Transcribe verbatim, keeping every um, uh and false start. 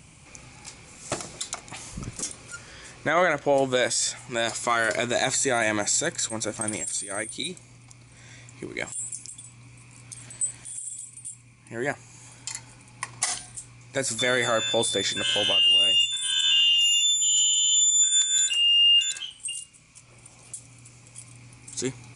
Now we're going to pull this, the fire, uh, the F C I M S six, once I find the F C I key. Here we go. Here we go. That's a very hard pull station to pull, by the way. See?